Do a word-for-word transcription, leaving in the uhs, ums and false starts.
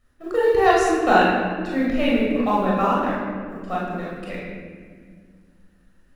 "I'm going to have some fun to repay me for all my bother," replied the Gnome King.